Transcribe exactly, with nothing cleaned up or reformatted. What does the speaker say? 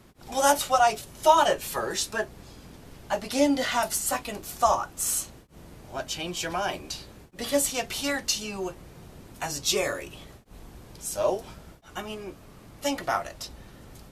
Well, that's what I thought at first, but I began to have second thoughts. What changed your mind? Because he appeared to you as Jerry. So? I mean, think about it.